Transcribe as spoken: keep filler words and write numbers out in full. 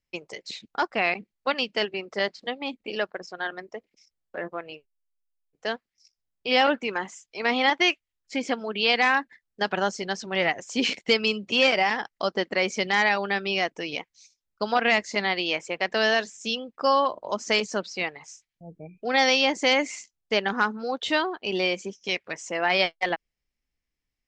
Vintage. Ok, bonito el vintage. No es mi estilo personalmente, pero es bonito. Y la última, es, imagínate si se muriera, no, perdón, si no se muriera, si te mintiera o te traicionara una amiga tuya, ¿cómo reaccionarías? Y acá te voy a dar cinco o seis opciones. Ok. Una de ellas es, te enojas mucho y le decís que pues se vaya a la